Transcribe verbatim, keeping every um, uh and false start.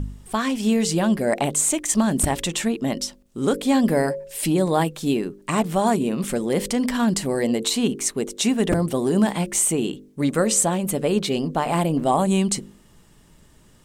Five years younger at six months after treatment. Look younger, feel like you. Add volume for lift and contour in the cheeks with Juvederm Voluma X C. Reverse signs of aging by adding volume to